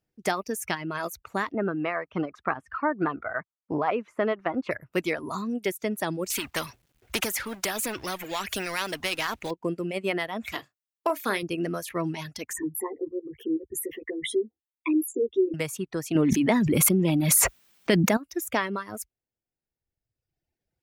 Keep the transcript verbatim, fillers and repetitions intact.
Delta SkyMiles Platinum American Express card member. Life's an adventure with your long-distance amorcito. Because who doesn't love walking around the Big Apple con tu media naranja? Or finding the most romantic sunset overlooking the Pacific Ocean? And sneaking besitos inolvidables in Venice. The Delta SkyMiles